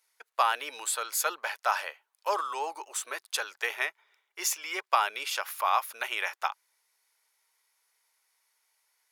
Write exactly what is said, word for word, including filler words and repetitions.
پانی مسلسل بہتا ہے اور لوگ اس میں چلتے ہیں، اس لیے پانی شفاف نہیں رہتا۔